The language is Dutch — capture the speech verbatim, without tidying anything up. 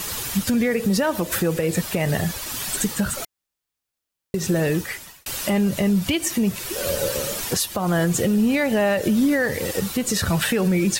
En toen leerde ik mezelf ook veel beter kennen. Dat ik dacht, oh, dit is leuk. En, en dit vind ik uh, spannend. En hier, uh, hier, dit is gewoon veel meer iets